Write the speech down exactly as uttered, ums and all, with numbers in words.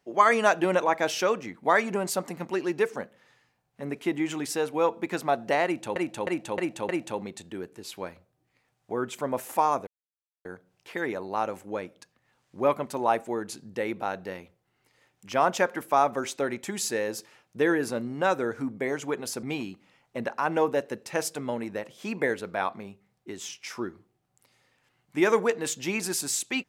Why are you not doing it like I showed you? Why are you doing something completely different? And the kid usually says, well, because my daddy told, daddy told, daddy told, daddy told, daddy told me to do it this way. Words from a father carry a lot of weight. Welcome to Life Words Day by Day. John chapter five verse thirty-two says, there is another who bears witness of me, and I know that the testimony that he bears about me is true. The other witness Jesus is speaking